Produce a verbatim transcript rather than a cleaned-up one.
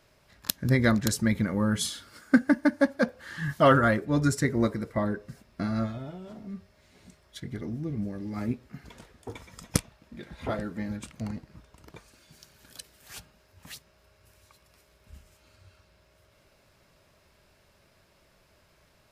I think I'm just making it worse. Alright, we'll just take a look at the part. Um, should get a little more light. Get a higher vantage point.